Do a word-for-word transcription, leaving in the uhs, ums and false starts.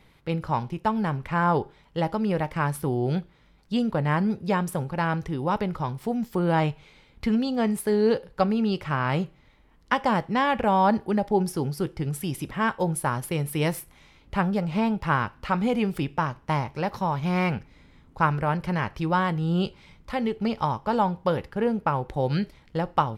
เป็นของที่ต้องนำเข้าและก็มีราคาสูงยิ่งกว่านั้นยามสงครามถือว่าเป็นของฟุ่มเฟือยถึงมีเงินซื้อก็ไม่มีขายอากาศหน้าร้อนอุณหภูมิสูงสุดถึงสี่สิบห้าองศาเซลเซียสทั้งยังแห้งผากทำให้ริมฝีปากแตกและคอแห้งความร้อนขนาดที่ว่านี้ถ้านึกไม่ออกก็ลองเปิดเครื่องเป่าผมแล้วเป่า